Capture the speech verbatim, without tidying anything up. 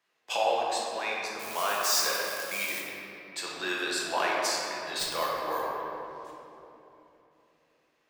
Paul explains the mindset needed to live as lights in this dark world.